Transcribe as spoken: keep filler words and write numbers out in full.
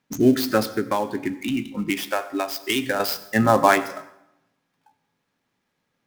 wuchs das bebaute Gebiet um die Stadt Las Vegas immer weiter.